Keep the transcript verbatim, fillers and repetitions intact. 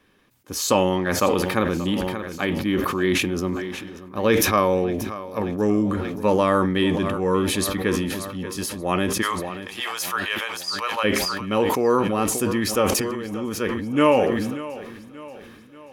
the song I thought was a kind of a neat kind of idea of creationism. I liked how a rogue Valar made the dwarves just because he just, he just wanted to. He was forgiven. But like Melkor wants to do stuff too, and it was like, no.